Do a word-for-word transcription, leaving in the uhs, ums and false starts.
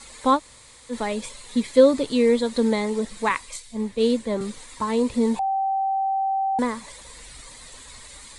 Following the device, he filled the ears of the men with wax and bade them bind him mask.